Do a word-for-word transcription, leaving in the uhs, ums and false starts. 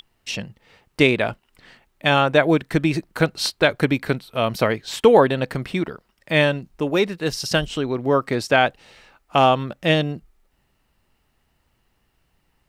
data uh, that would could be that could be uh, I'm sorry stored in a computer. And the way that this essentially would work is that um, an